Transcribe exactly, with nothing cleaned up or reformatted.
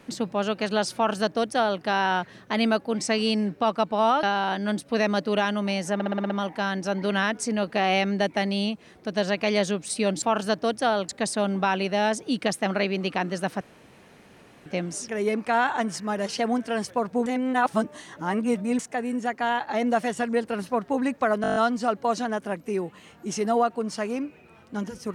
Suposo que és l'esforç de tots el que anem aconseguint a poc a poc. No ens podem aturar només amb el que ens han donat, sinó que hem de tenir totes aquelles opcions. Esforç de tots els que són vàlides i que estem reivindicant des de fa temps. Creiem que ens mereixem un transport públic. Han dit mils que dins que hem de fer servir el transport públic, però no ens el posen atractiu. I si no ho aconseguim, no ens en sortirem.